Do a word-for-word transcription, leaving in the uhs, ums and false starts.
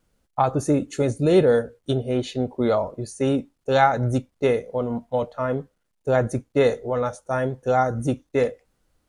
Uh, to say translator in Haitian Creole, you say traducteur one more time, traducteur one last time, traducteur.